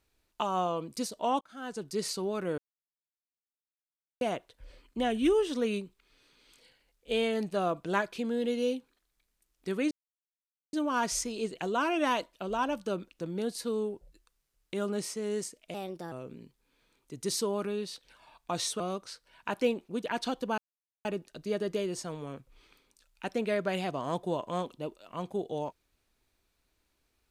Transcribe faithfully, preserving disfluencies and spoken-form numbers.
um, just all kinds of disorder. Now, usually in the Black community, the reason why I see is a lot of that, a lot of the, the mental illnesses and um, the disorders are drugs. I think we, I talked about it the other day to someone. I think everybody have an uncle or aunt, that uncle or